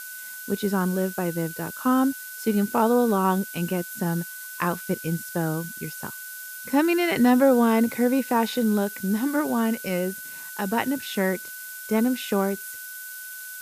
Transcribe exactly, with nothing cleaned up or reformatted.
which is on live by viv dot com, so you can follow along and get some outfit inspo yourself. Coming in at number one, curvy fashion look number one is a button-up shirt, denim shorts,